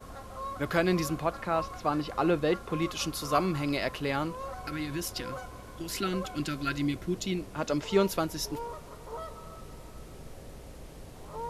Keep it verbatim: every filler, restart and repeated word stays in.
Wir können in diesem Podcast zwar nicht alle weltpolitischen Zusammenhänge erklären, aber ihr wisst ja, Russland unter Wladimir Putin hat am vierundzwanzigsten